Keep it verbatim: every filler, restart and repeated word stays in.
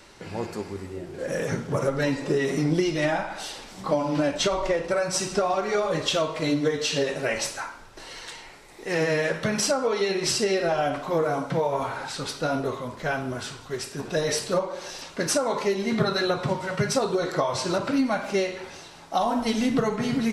Molto quotidiano. Eh, veramente in linea con ciò che è transitorio e ciò che invece resta. Eh, pensavo ieri sera, ancora un po' sostando con calma su questo testo, pensavo che il libro dell'Apocalisse, pensavo due cose. La prima, che a ogni libro biblico